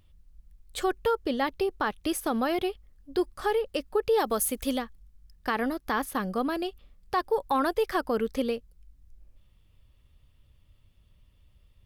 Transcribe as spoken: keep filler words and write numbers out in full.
ଛୋଟ ପିଲାଟି ପାର୍ଟି ସମୟରେ ଦୁଃଖରେ ଏକୁଟିଆ ବସିଥିଲା, କାରଣ ତା' ସାଙ୍ଗମାନେ ତାକୁ ଅଣଦେଖା କରୁଥିଲେ।